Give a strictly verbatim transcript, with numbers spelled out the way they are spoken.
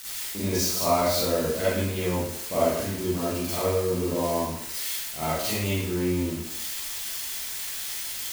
in this class are Evan Neal by Crinkly Margin, Tyler Lebaum, uh, Kenyon Green,